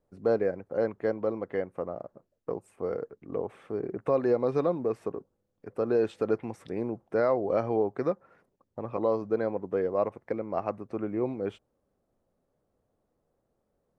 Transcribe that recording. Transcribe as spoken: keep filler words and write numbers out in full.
بالنسبة لي يعني في أيا كان بقى المكان. فأنا لو في لو في إيطاليا مثلا، بس إيطاليا اشتريت مصريين وبتاع وقهوة وكده، أنا خلاص الدنيا مرضية، بعرف أتكلم مع حد طول اليوم.